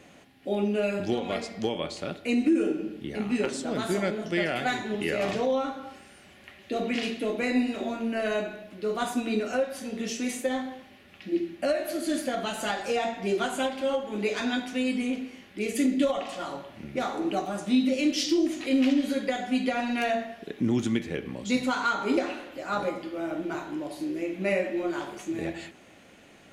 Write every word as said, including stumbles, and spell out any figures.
Und, äh, wo war wo war's das? In Büren. Ja. In Büren. Ach so, da in Büren. Das ja. Da bin ich da bin und äh, da waren meine ältesten Geschwister. Die älteste Schwester war er, die war traut und die anderen zwei, die, die sind dort traut. Mhm. Ja, und da war es wieder entstuft in Nuse, dass wir dann äh, Nuse mithelfen mussten. Die Arbeit, ja, die Arbeit äh, machen mussten, mit Melken und alles. Ne? Ja.